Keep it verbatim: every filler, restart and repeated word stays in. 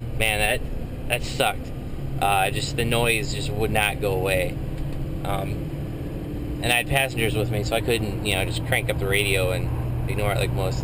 Man, that that sucked. Uh, just the noise just would not go away. Um, and I had passengers with me, so I couldn't, you know, just crank up the radio and ignore it like most